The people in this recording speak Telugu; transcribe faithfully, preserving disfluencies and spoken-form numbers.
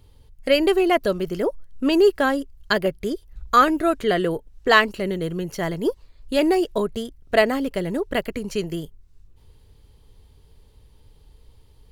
రెండువేల తొమ్మిదిలో మినీకాయ్, అగట్టి, ఆండ్రోట్ లలో ప్లాంట్లను నిర్మించాలని ఎన్ఐఓటీ ప్రణాళికలను ప్రకటించింది.